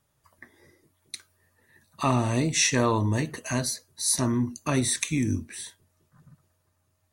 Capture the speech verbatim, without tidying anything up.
I shall make us some ice cubes.